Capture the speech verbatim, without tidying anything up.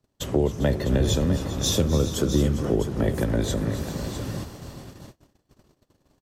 export mechanism similar to the import mechanism.